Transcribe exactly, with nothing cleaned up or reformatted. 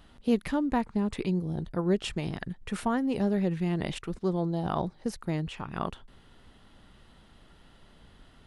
He had come back now to England, a rich man, to find the other had vanished with little Nell, his grandchild.